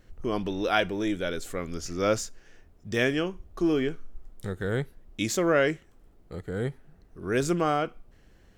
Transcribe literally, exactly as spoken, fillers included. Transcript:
who I'm, I believe that is from This Is Us. Daniel Kaluuya. Okay. Issa Rae. Okay. Riz Ahmed.